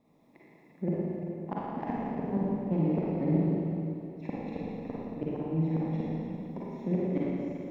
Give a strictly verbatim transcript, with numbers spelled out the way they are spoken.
belonging structures, belonging structures, smoothness.